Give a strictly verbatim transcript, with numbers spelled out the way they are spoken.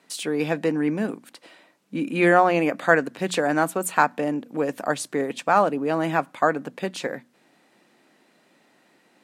history have been removed. You're only going to get part of the picture, and that's what's happened with our spirituality. We only have part of the picture.